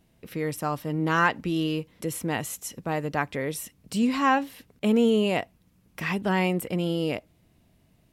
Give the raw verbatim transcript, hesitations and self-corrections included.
for yourself and not be dismissed by the doctors. Do you have any guidelines, any